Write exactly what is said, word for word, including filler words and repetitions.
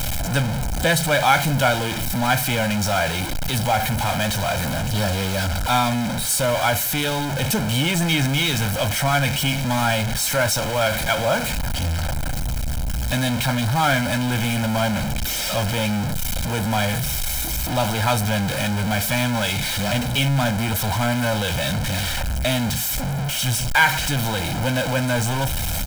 the best way I can dilute my fear and anxiety is by compartmentalizing them. Yeah, yeah, yeah. Um, so I feel it took years and years and years of, of trying to keep my stress at work at work, yeah. and then coming home and living in the moment of being with my lovely husband and with my family, yeah. and in my beautiful home that I live in, yeah. and just actively when the, when those little